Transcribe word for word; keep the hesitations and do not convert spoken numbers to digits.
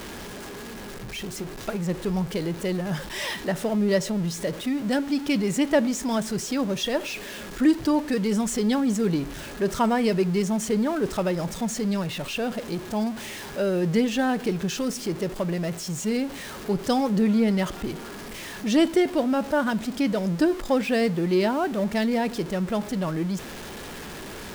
je ne sais pas exactement quelle était la, la formulation du statut, d'impliquer des établissements associés aux recherches plutôt que des enseignants isolés. Le travail avec des enseignants, le travail entre enseignants et chercheurs étant euh, déjà quelque chose qui était problématisé au temps de l'I N R P. J'ai été pour ma part impliquée dans deux projets de Léa, donc un Léa qui était implanté dans le lycée